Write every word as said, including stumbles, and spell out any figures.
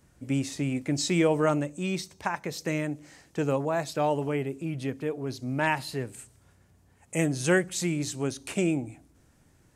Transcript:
B C. You can see over on the east, Pakistan, to the west, all the way to Egypt. It was massive. And Xerxes was king.